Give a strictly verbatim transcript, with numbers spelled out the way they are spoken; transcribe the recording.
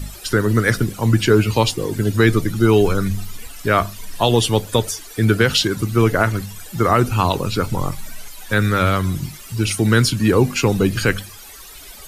Stem, ik ben echt een ambitieuze gast ook. En ik weet wat ik wil. En ja, alles wat dat in de weg zit, dat wil ik eigenlijk eruit halen, zeg maar. En um, dus voor mensen die ook zo'n beetje gek